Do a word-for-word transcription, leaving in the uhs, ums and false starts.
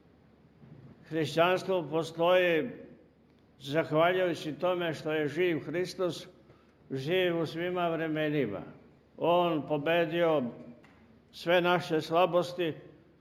Hrišćanstvo postoji zahvaljujući tome što je živ Hristos, živ u svima vremenima. On pobedio sve naše slabosti,